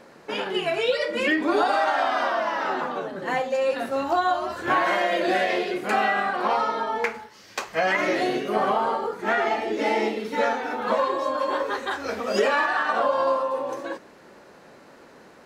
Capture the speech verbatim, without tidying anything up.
Hij leven hoog, hij leven hoog. Hij leven hoog, hij leven hoog. Ja.